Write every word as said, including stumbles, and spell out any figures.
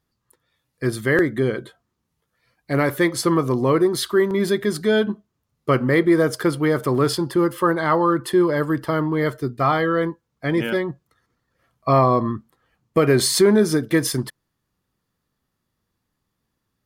is very good. And I think some of the loading screen music is good, but maybe that's because we have to listen to it for an hour or two every time we have to die or anything. Yeah. Um, but as soon as it gets into